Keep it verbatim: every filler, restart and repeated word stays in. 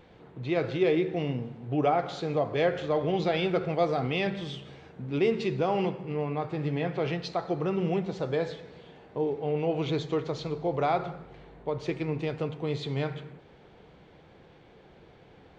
Dia a dia aí com buracos sendo abertos, alguns ainda com vazamentos, lentidão no, no, no atendimento. A gente está cobrando muito a Sabesp, o, o novo gestor está sendo cobrado, pode ser que não tenha tanto conhecimento.